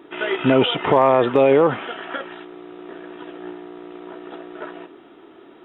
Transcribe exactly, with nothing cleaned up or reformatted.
No surprise there.